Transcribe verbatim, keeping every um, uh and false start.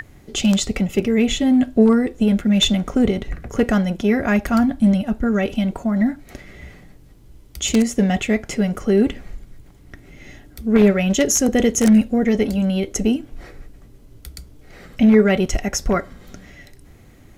To change the configuration or the information included, click on the gear icon in the upper right-hand corner, choose the metric to include, rearrange it so that it's in the order that you need it to be, and you're ready to export.